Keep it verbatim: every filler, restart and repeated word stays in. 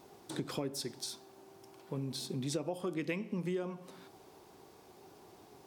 gekreuzigt. Und in dieser Woche gedenken wir